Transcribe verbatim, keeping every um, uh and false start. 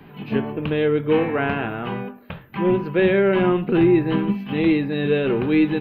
trip the merry-go-round. Was very unpleasing, sneezing at a wheezing.